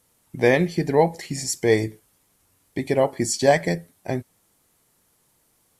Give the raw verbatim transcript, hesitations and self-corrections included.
Then he dropped his spade, picked up his jacket and